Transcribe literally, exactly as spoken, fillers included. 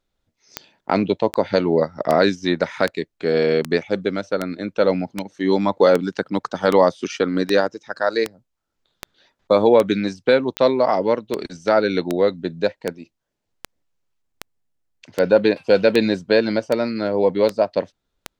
عنده طاقة حلوة، عايز يضحكك، آه، بيحب مثلا انت لو مخنوق في يومك وقابلتك نكتة حلوة على السوشيال ميديا هتضحك عليها. فهو بالنسبة له طلع برضو الزعل اللي جواك بالضحكة دي. فده ب... فده بالنسبة لي مثلا هو بيوزع ترفيه